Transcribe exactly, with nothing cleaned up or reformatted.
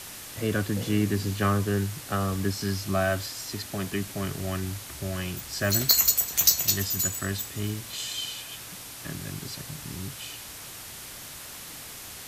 Hey Doctor G, this is Jonathan. Um, this is Labs six point three point one point seven, and this is the first page, and then the second page.